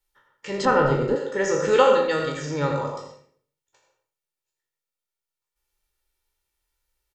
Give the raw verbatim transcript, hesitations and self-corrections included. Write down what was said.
괜찮아지거든? 그래서 그런 능력이 중요한 것 같아.